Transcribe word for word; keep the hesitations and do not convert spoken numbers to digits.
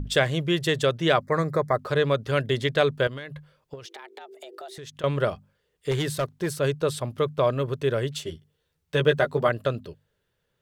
ଚାହିଁବି ଯେ ଯଦି ଆପଣଙ୍କ ପାଖରେ ମଧ୍ୟ ଡିଜିଟାଲ୍ ପେମେଣ୍ଟ ଓ ଷ୍ଟାର୍ଟଅପ୍ ଇକୋସିଷ୍ଟମ୍‌ର ଏହି ଶକ୍ତି ସହିତ ସଂପୃକ୍ତ ଅନୁଭୂତି ରହିଛି, ତେବେ ତାକୁ ବାଣ୍ଟନ୍ତୁ ।